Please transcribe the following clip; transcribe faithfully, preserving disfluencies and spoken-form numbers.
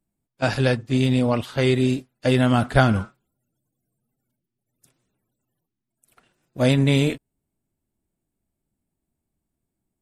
أهل الدين والخير أينما كانوا. وإني